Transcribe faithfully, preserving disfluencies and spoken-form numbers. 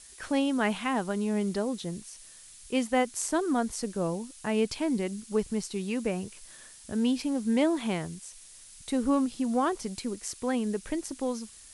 claim I have on your indulgence is that some months ago I attended, with Mister Ewbank, a meeting of mill hands, to whom he wanted to explain the principles